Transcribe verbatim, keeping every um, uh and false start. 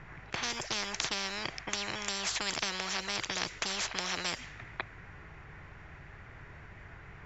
Pan Am Kim, Liam Neeson and Mohamed Latif Mohamed.